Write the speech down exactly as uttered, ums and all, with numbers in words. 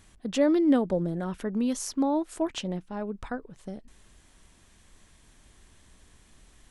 A German nobleman offered me a small fortune if I would part with it.